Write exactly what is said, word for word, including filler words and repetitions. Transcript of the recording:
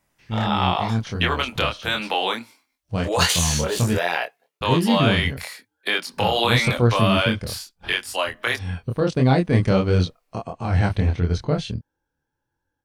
Uh, you ever been duck pin bowling? Like, what? Um, what is that? So it's like, it's bowling, uh, but it's like... Basically... The first thing I think of is, uh, I have to answer this question.